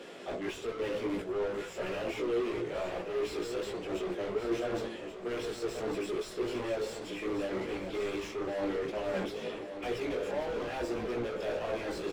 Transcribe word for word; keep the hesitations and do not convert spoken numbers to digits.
Uh, you're still making it work financially, uh, very successful in terms of conversions, very successful in terms of stickiness, in terms of them engaged for longer times. I think the problem hasn't been that that audience is